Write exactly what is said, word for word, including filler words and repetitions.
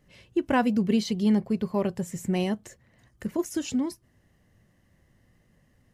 и прави добри шеги, на които хората се смеят, какво всъщност